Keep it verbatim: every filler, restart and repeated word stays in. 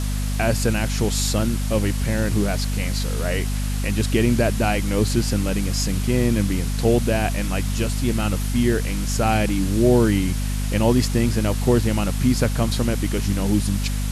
as an actual son of a parent who has cancer, right? And just getting that diagnosis and letting it sink in and being told that, and like just the amount of fear, anxiety, worry, and all these things, and of course the amount of peace that comes from it because you know who's in charge.